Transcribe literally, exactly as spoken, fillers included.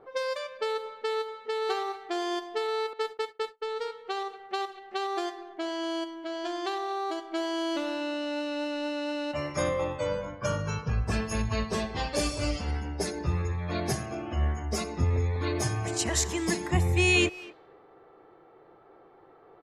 чашки на кофе.